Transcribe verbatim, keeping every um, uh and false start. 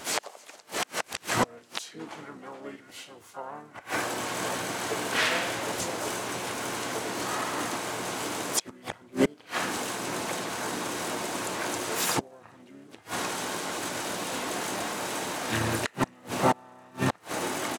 We're at two hundred milliliters so far. three hundred. four hundred.